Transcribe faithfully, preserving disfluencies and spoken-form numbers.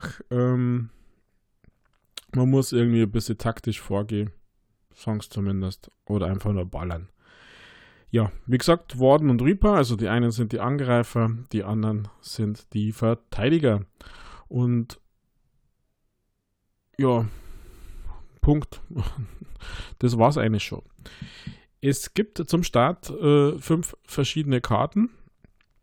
ähm, man muss irgendwie ein bisschen taktisch vorgehen. Songs zumindest. Oder einfach nur ballern. Ja, wie gesagt, Warden und Reaper, also die einen sind die Angreifer, die anderen sind die Verteidiger. Und ja, Punkt. Das war's eigentlich schon. Es gibt zum Start äh, fünf verschiedene Karten.